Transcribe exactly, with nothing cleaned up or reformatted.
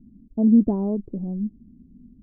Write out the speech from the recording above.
And he bowed to him.